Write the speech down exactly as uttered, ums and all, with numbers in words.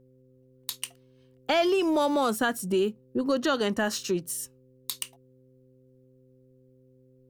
Early momo on Saturday, we go jog enter streets.